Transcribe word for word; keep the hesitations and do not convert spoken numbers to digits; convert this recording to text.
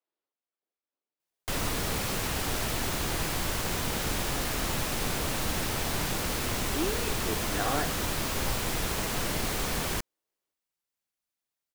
He did not